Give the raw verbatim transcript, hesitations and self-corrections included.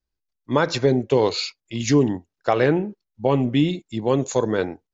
Maig ventós i juny calent, bon vi i bon forment.